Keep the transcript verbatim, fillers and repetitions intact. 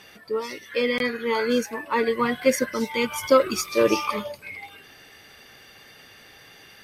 Su línea conceptual era el realismo, al igual que su contexto histórico.